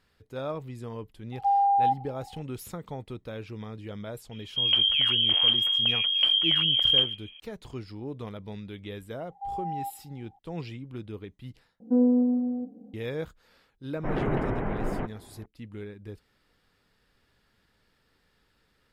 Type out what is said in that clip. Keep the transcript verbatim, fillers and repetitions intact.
visant à obtenir la libération de cinquante otages aux mains du Hamas en échange de prisonniers palestiniens et d'une trêve de quatre jours dans la bande de Gaza, premier signe tangible de répit. Hier, la majorité des Palestiniens susceptibles d'être